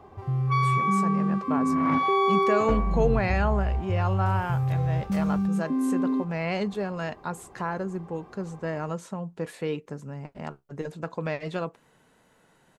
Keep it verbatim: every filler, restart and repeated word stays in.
Filme Saneamento Básico. Então, com ela, e ela, ela, ela, apesar de ser da comédia, ela, as caras e bocas dela são perfeitas, né? Ela, dentro da comédia, ela